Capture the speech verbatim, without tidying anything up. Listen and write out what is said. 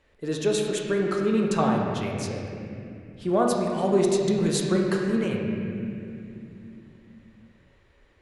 It is just for spring cleaning time, Jane said. He wants me always to do his spring cleaning.